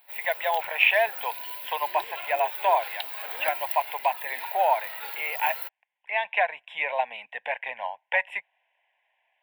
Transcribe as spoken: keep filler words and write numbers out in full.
che abbiamo prescelto sono passati alla storia, ci hanno fatto battere il cuore e, e anche arricchire la mente, perché no? Pezzi